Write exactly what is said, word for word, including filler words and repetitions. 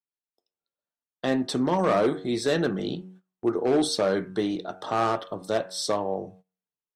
And tomorrow his enemy would also be a part of that soul.